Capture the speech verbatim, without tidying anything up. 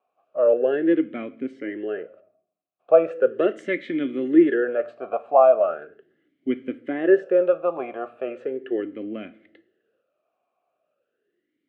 are aligned at about the same length. Place the butt section of the leader next to the fly line, with the fattest end of the leader facing toward the left.